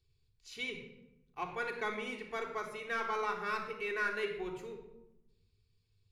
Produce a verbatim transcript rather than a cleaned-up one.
छी, अपन कमीज पर पसीना वाला हाथ एना नहि पोछू।